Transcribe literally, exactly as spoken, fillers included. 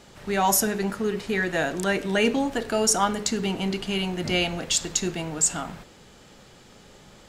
We also have included here the la label that goes on the tubing indicating the day in which the tubing was hung.